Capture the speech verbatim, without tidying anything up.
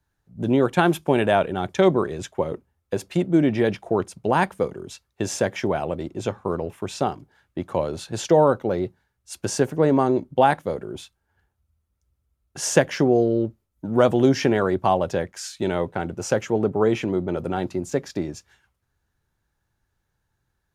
The New York Times pointed out in October is, quote, as Pete Buttigieg courts black voters, his sexuality is a hurdle for some, because historically, specifically among black voters, sexual revolutionary politics, you know, kind of the sexual liberation movement of the nineteen sixties,